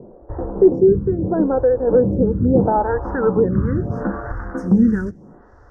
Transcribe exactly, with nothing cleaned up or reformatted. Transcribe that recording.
Did you think my mother had ever told me about our true lineage? Do you know